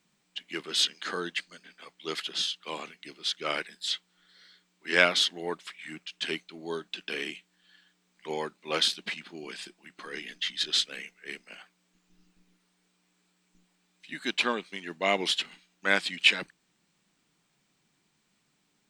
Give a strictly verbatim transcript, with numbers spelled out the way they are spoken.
to give us encouragement and uplift us, God, and give us guidance. We ask, Lord, for you to take the word today. Lord, bless the people with it, we pray in Jesus' name. Amen. If you could turn with me in your Bibles to Matthew chapter